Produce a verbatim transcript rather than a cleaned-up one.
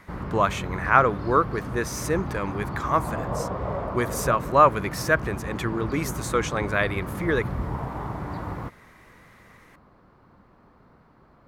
blushing and how to work with this symptom with confidence, with self-love, with acceptance, and to release the social anxiety and fear that